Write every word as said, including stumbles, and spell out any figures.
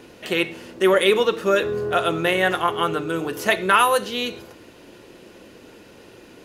They were able to put a man on the moon with technology